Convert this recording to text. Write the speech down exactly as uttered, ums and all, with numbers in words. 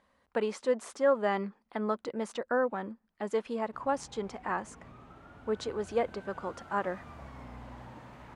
But he stood still then and looked at Mister Irwin as if he had a question to ask, which it was yet difficult to utter.